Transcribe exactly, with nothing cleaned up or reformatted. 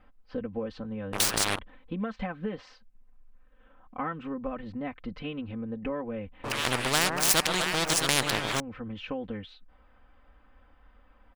said a voice on the other side. "He must have this." Arms were about his neck, detaining him in the doorway, and hung from his shoulders.